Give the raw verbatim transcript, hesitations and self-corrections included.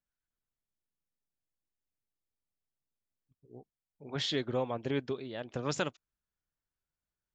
و- وش اجرام عندليب الدقي؟ يعني انت مثلا